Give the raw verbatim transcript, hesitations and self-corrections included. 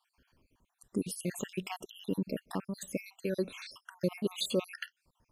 tíz százalékát érintett azt jelenti, hogy a egészség